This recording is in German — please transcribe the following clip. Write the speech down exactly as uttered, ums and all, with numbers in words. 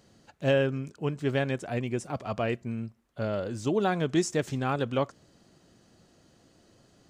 Ähm, und wir werden jetzt einiges abarbeiten, äh, so lange bis der finale Block